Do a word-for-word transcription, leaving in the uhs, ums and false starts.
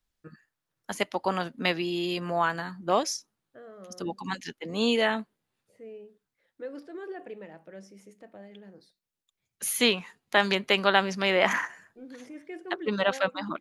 Hace poco nos me vi Moana dos, estuvo Ay, como entretenida. sí. Me gustó más la primera, pero sí, sí está padre la dos. Sí, también tengo la misma idea. Ujú, sí, es que es La primera fue complicada. mejor.